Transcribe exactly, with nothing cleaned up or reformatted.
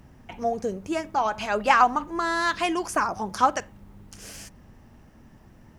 โมงถึงเที่ยงต่อแถวยาวมากๆให้ลูกสาวของเขาแต่